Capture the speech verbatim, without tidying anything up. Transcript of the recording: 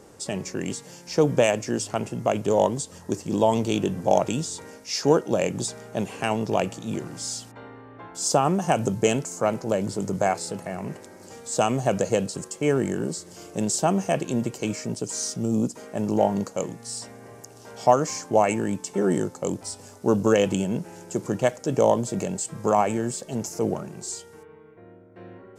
centuries show badgers hunted by dogs with elongated bodies, short legs, and hound-like ears. Some had the bent front legs of the basset hound, some had the heads of terriers, and some had indications of smooth and long coats. Harsh, wiry terrier coats were bred in to protect the dogs against briars and thorns.